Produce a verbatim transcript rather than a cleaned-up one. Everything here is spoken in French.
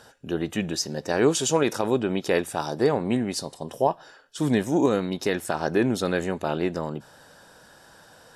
de l'étude de ces matériaux, ce sont les travaux de Michael Faraday en mille huit cent trente-trois. Souvenez-vous, euh, Michael Faraday, nous en avions parlé dans les